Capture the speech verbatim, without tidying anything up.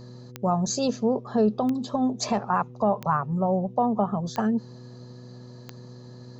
黃師傅去東涌赤鱲角南路幫個後生